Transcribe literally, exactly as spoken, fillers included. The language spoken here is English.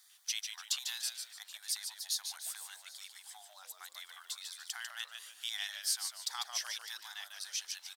J J Martinez, and he was able to somewhat fill in the gaping hole left by David Ortiz's retirement. He added some top trade deadline acquisitions, and he